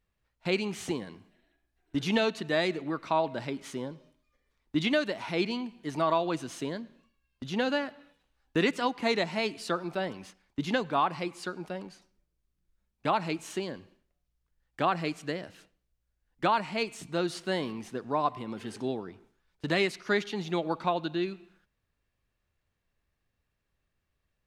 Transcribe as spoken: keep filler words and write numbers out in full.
Hating sin. Did you know today that we're called to hate sin? Did you know that hating is not always a sin? Did you know that? That it's okay to hate certain things. Did you know God hates certain things? God hates sin. God hates death. God hates those things that rob him of his glory. Today as Christians, you know what we're called to do?